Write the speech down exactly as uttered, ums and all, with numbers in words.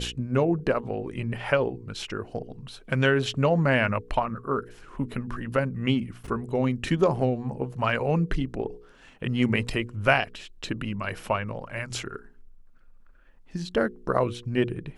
no devil in hell, Mister Holmes, and there is no man upon earth who can prevent me from going to the home of my own people, and you may take that to be my final answer." His dark brows knitted,